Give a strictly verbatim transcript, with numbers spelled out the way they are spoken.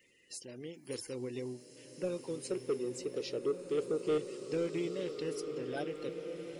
اسلامي ګرځولی و. دغه کونسل په جنسي تشدد پېښو کې د ډي این اې ټېسټ له لارې